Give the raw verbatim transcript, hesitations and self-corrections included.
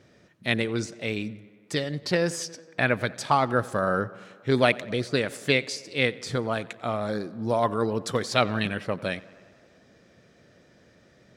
And it was a dentist and a photographer who like basically affixed it to like a logger little toy submarine or something.